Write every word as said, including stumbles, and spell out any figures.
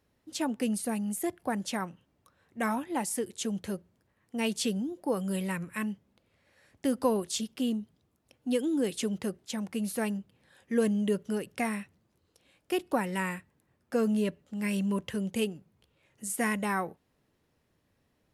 trong kinh doanh rất quan trọng, đó là sự trung thực, ngay chính của người làm ăn. Từ cổ chí kim, những người trung thực trong kinh doanh luôn được ngợi ca. Kết quả là cơ nghiệp ngày một hưng thịnh, gia đạo